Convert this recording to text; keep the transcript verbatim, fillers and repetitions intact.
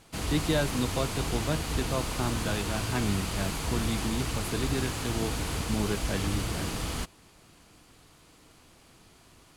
یکی از نقاط قوت کتاب هم دقیقا همینه که از کلیگویی فاصله گرفته و مورد تجویز کرده.